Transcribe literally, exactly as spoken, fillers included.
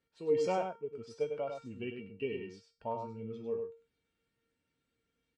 So he sat with a steadfastly vacant gaze, pausing in his work.